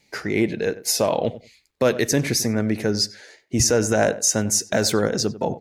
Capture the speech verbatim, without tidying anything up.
created it. So, but it's interesting then because he says that since Ezra is a bow